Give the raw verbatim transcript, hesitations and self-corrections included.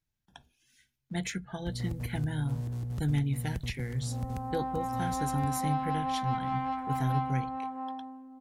Metropolitan-Cammell, the manufacturers, built both classes on the same production line, without a break.